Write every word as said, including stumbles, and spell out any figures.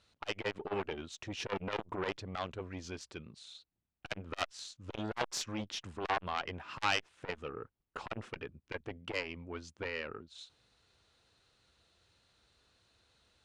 I gave orders to show no great amount of resistance, and thus the louts reached Vlamar in high feather, confident that the game was theirs.